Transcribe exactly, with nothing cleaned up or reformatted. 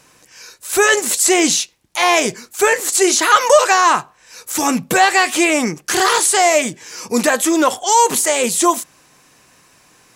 fünfzig! Ey, fünfzig Hamburger! Von Burger King! Krass, ey! Und dazu noch Obst, ey! So